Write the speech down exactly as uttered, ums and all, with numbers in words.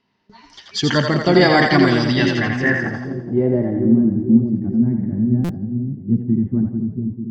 Su repertorio abarca melodías francesas, lieder alemanes, música sacra, jazz y espiritual.